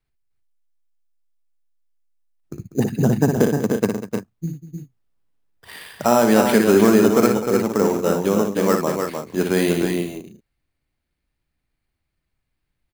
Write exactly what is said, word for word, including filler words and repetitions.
Ah, mira, cierto, bueno, yo no puedo responder esa pregunta. Yo no tengo hermanos. Yo soy